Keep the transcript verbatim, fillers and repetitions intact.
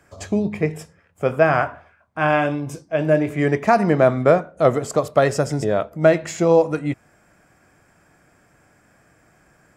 toolkit for that. And and then if you're an Academy member over at Scott Space Lessons, yeah. make sure that you